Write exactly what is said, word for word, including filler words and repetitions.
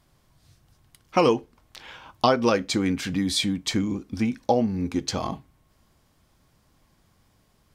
Hello, I'd like to introduce you to the Om guitar.